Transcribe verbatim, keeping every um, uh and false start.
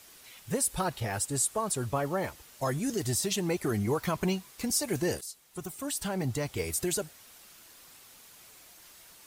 This podcast is sponsored by Ramp. Are you the decision maker in your company? Consider this. For the first time in decades, there's a